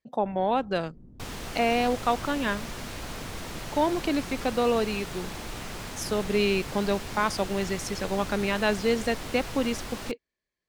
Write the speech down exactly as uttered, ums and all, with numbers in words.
Incomoda é o calcanhar. Como que ele fica dolorido sobre quando eu faço algum exercício, alguma caminhada, às vezes é até por isso, porque